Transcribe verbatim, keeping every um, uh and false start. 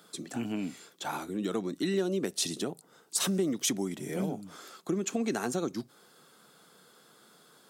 음흠. 자, 그럼 여러분 일 년이 며칠이죠? 삼백육십오 일이에요. 음. 그러면 총기 난사가 육